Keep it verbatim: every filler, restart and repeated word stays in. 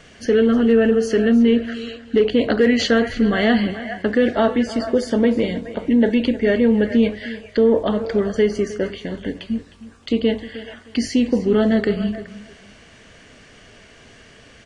सल्लल्लाहु अलैहि वसल्लम ने देखें, अगर इरशाद फरमाया है, अगर आप इस चीज को समझते हैं, अपने नबी के प्यारे उम्मती हैं, तो आप थोड़ा सा इस चीज का ख्याल रखें, ठीक है। किसी को बुरा ना कहें,